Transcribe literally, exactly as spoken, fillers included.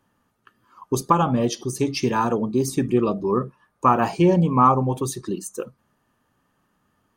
Os paramédicos retiraram o desfibrilador para reanimar o motociclista.